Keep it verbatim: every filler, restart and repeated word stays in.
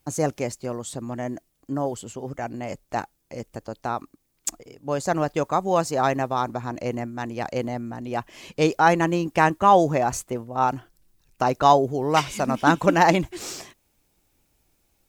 selkeästi ollut semmoinen noususuhdanne, että, että tota, voi sanoa, että joka vuosi aina vaan vähän enemmän ja enemmän ja ei aina niinkään kauheasti vaan, tai kauhulla, sanotaanko näin.